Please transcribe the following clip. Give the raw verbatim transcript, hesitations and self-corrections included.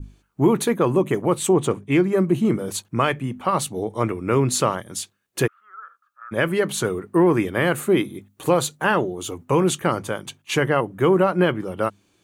We'll take a look at what sorts of alien behemoths might be possible under known science. To hear every episode early and ad-free, plus hours of bonus content, check out go dot nebula dot com.